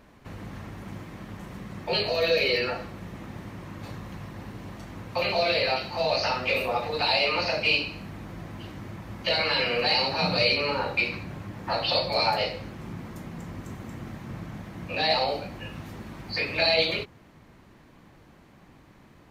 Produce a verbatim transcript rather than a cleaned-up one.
không có lời là không có lời là kho sắm chung và phụ tại Masaki chẳng năng đại ông Pháp ấy mà bị thập sốt lại đại ông sự đây